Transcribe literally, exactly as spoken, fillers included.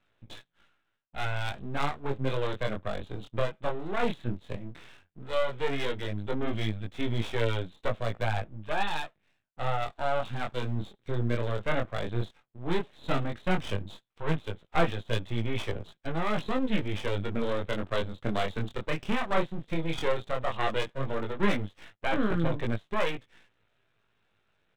Uh, not with Middle-earth Enterprises, but the licensing, the video games, the movies, the T V shows, stuff like that, that uh, all happens through Middle-earth Enterprises with some exceptions. For instance, I just said T V shows, and there are some T V shows that Middle-earth Enterprises can license, but they can't license T V shows to The Hobbit or Lord of the Rings. That's hmm. the Tolkien estate.